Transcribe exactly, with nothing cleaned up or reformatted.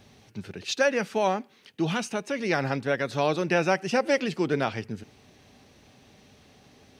für dich. Stell dir vor, du hast tatsächlich einen Handwerker zu Hause und der sagt, ich habe wirklich gute Nachrichten für dich.